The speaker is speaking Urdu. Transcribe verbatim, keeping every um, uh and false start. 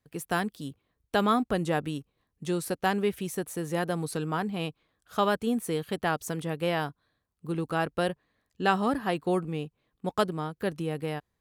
پاکستان کی تمام پنجابی جو ستانوے فیصد سے زیادہ مسلمان ہیں خواتین سے خطاب سمجھا گیا گلوکار پر لاہور ہائی کورٹ میں مقدمہ کر دیا گیا ۔